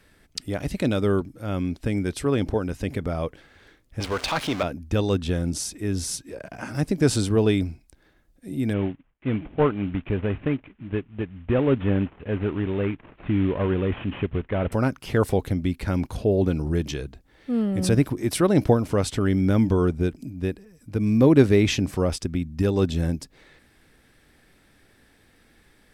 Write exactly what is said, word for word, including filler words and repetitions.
Yeah, I think another um, thing that's really important to think about as we're talking about diligence is, I think this is really, you know, important because I think that, that diligence as it relates to our relationship with God, if we're not careful, can become cold and rigid. Mm. And so I think it's really important for us to remember that that the motivation for us to be diligent